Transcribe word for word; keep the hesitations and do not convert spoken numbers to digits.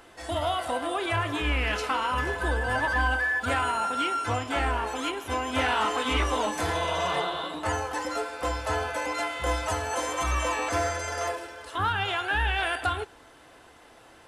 伯父呀也唱过，呀呼一呼呀呼一呼呀呼一呼呼。太阳哎当。